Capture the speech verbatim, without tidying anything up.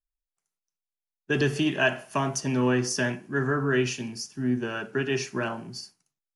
The defeat at Fontenoy sent reverberations through the British realms.